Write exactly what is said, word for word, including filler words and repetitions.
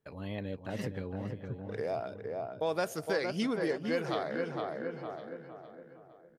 Atlanta, that's a good one. That's a good one. Yeah, yeah. Well, that's the thing. Well, that's he would thing. be a good hire. Good hire. Good hire.